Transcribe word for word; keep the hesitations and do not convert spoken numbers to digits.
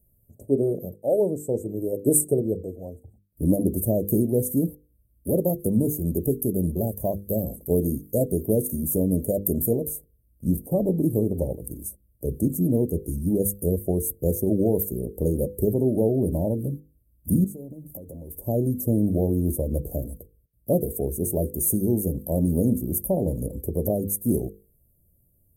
Twitter, and all over social media. This is going to be a big one. Remember the Thai cave rescue? What about the mission depicted in Black Hawk Down, or the epic rescue shown in Captain Phillips? You've probably heard of all of these, but did you know that the U S Air Force Special Warfare played a pivotal role in all of them? These airmen are the most highly trained warriors on the planet. Other forces like the SEALs and Army Rangers call on them to provide skill